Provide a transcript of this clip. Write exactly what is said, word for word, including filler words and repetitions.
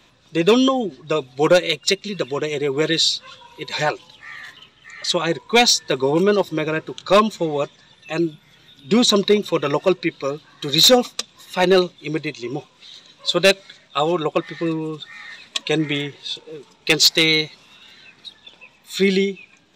They don't know the border, exactly the border area, where is it held. So I request the government of Meghalaya to come forward and do something for the local people to resolve final immediately more, so that our local people can be can stay freely